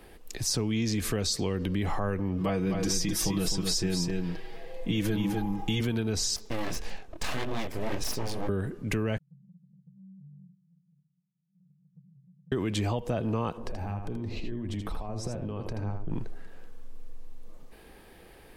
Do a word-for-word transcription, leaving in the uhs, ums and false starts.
It's so easy for us, Lord, to be hardened by the, by deceitfulness, the deceitfulness of, sin. of sin, even even even in a time like this, or direct. Would you help that not to happen here? Would you cause that not to happen?